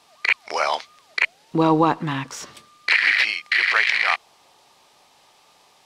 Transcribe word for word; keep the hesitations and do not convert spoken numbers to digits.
Well? Well what, Max? Repeat, you're breaking up.